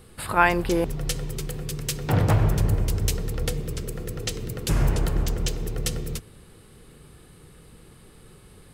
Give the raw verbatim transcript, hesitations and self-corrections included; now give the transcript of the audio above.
reingehen.